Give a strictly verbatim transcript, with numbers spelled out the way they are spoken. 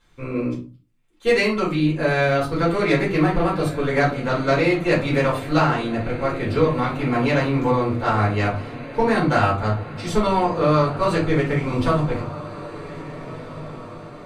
mh, chiedendovi, eh, ascoltatori, avete mai provato a scollegarvi dalla rete, a vivere offline per qualche giorno, anche in maniera involontaria? Com'è andata? Ci sono uh, cose a cui avete rinunciato per...